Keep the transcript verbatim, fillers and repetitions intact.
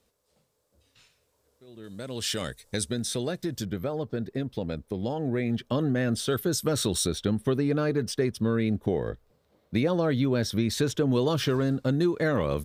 Builder Metal Shark has been selected to develop and implement the long-range unmanned surface vessel system for the United States Marine Corps. The L R U S V system will usher in a new era of